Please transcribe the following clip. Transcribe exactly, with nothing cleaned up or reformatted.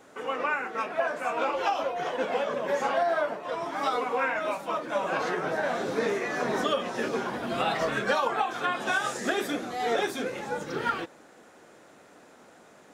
Yo, listen, listen.